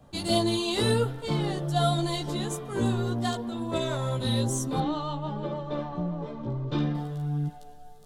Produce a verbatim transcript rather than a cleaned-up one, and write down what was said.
You here, don't it just prove that the world is small?